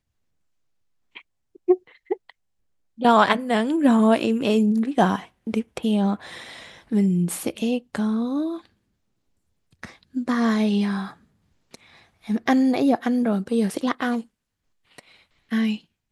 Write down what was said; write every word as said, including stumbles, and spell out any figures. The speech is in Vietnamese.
Rồi anh ấn rồi, em em biết rồi. Tiếp theo mình sẽ có bài ờ, em anh nãy giờ anh rồi, bây giờ sẽ là ai? Ai?